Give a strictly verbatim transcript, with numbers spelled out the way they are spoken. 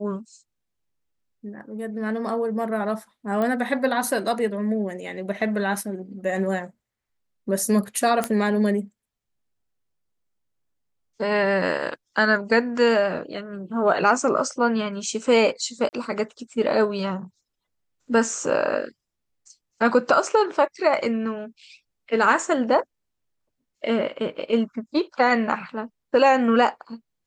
ونص. لا بجد معلومة أول مرة أعرفها. هو أنا بحب العسل الأبيض عموما، يعني بحب العسل بأنواعه، بس ما كنتش أعرف المعلومة دي. آه، انا بجد يعني هو العسل اصلا يعني شفاء شفاء لحاجات كتير قوي يعني. بس آه، انا كنت اصلا فاكرة انه العسل ده آه، آه، البيبي بتاع النحلة، طلع انه لا،